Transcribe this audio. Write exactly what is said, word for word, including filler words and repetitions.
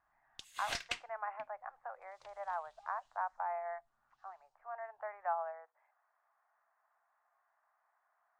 I was thinking in my head, like, I'm so irritated. I was at Sapphire. I only made two hundred thirty dollars.